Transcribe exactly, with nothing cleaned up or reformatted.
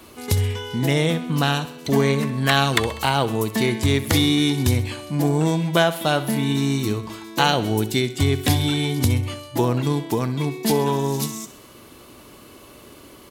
Nema pwe nawo awo jeje vinye mumba favio awo jeje vinye bonu bonu po.